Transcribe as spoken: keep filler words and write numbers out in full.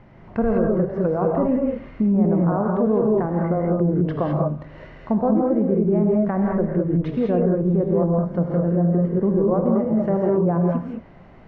prvoj srpskoj operi i njenom autoru Stanislavu Duličkom. Kompozitor i dirigent Stanislav Dulički rođen je hiljadu osamsto sedamdeset druge. godine u selu Jasik